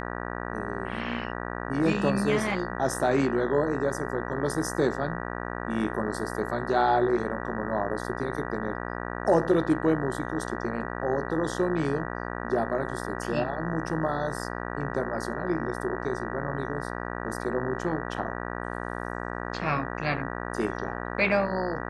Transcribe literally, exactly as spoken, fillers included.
Eh, y entonces Genial. hasta ahí, luego ella se fue con los Estefan y con los Estefan ya le dijeron como no, ahora usted tiene que tener otro tipo de músicos que tienen otro sonido ya para que usted Sí. sea mucho más internacional y les tuvo que decir, bueno amigos, los quiero mucho, chao. Chao, claro. Sí, claro. Pero